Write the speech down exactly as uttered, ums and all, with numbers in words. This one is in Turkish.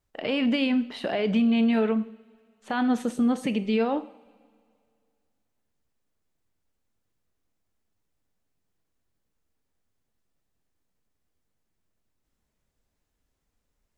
Evdeyim, şu- e, dinleniyorum. Sen nasılsın, nasıl gidiyor?